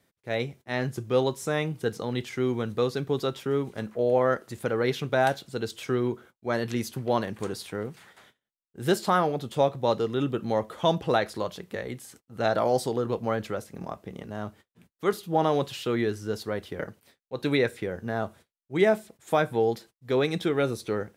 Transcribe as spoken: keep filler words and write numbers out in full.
Okay, and the bullet thing, that's only true when both inputs are true, and or the federation badge, that is true when at least one input is true. This time I want to talk about a little bit more complex logic gates that are also a little bit more interesting in my opinion. Now, first one I want to show you is this right here. What do we have here? Now, we have five volt going into a resistor